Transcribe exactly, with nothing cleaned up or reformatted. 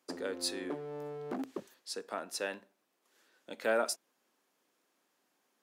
to go to, say, pattern ten. Okay, that's